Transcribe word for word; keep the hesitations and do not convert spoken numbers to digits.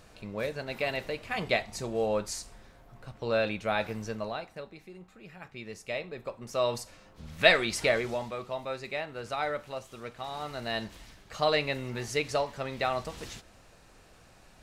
with. And again, if they can get towards a couple early dragons and the like, they'll be feeling pretty happy this game. They've got themselves very scary wombo combos again. The Zyra plus the Rakan, and then Culling and the Zigzalt coming down on top, which